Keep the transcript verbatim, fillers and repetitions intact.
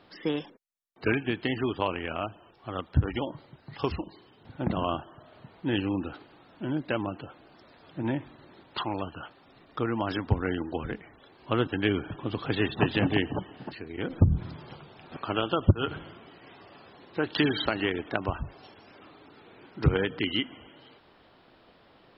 三。这里的真手套里啊，把它拍脚投送，看到啊，内容的，嗯，带嘛的，嗯，烫了的，各种马上保证用过的，我说真的，我说还是在现在这个，看到这是，这就是三节单吧，这个第一。